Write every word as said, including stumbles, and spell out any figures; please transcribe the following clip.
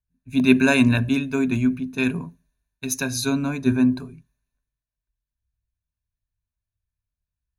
Videblaj en la bildoj de Jupitero estas zonoj de ventoj.